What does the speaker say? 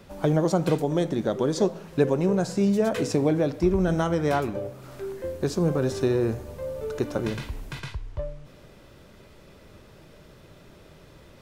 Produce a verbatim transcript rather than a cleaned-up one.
Hay una cosa antropométrica, por eso le ponía una silla y se vuelve al tiro una nave de algo. Eso me parece que está bien.